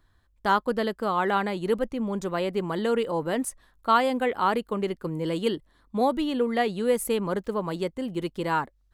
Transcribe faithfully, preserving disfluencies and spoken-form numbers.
தாக்குதலுக்கு ஆளான இருபத்தி மூன்று வயது மல்லோரி ஓவன்ஸ் காயங்கள் ஆறிக்கொண்டிருக்கும் நிலையில் மோபியிலுள்ள யூஎஸ்ஏ மருத்துவ மையத்தில் இருக்கிறார்.